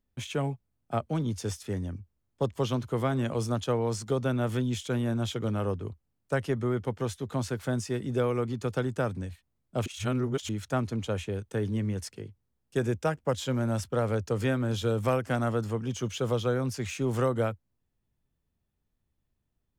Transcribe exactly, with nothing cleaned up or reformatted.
a unicestwieniem. Podporządkowanie oznaczało zgodę na wyniszczenie naszego narodu. Takie były po prostu konsekwencje ideologii totalitarnych, a w tamtym czasie tej niemieckiej. Kiedy tak patrzymy na sprawę, to wiemy, że walka nawet w obliczu przeważających sił wroga